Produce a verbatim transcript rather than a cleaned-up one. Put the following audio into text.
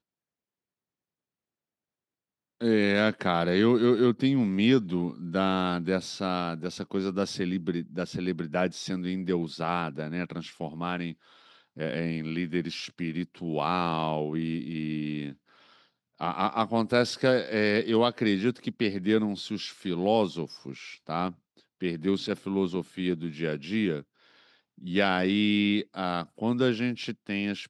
É, cara, eu, eu, eu tenho medo da, dessa, dessa coisa da, celebri, da celebridade sendo endeusada, né? Transformarem é, em líder espiritual e, e- a- a- acontece que é, eu acredito que perderam-se os filósofos, tá? Perdeu-se a filosofia do dia a dia. E aí, ah, quando a gente tem as